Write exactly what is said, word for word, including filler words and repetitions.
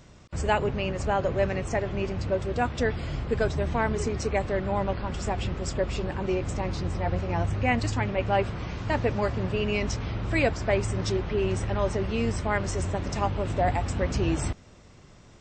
So that would mean as well that women, instead of needing to go to a doctor, could go to their pharmacy to get their normal contraception prescription and the extensions and everything else. Again, just trying to make life that bit more convenient, free up space in G Ps, and also use pharmacists at the top of their expertise.